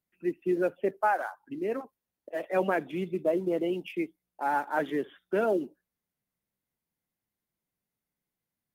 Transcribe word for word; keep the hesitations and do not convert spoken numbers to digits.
precisa separar. Primeiro, é uma dívida inerente à, à gestão